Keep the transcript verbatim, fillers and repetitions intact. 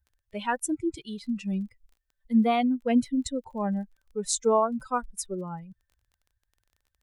They had something to eat and drink, and then went into a corner where straw and carpets were lying.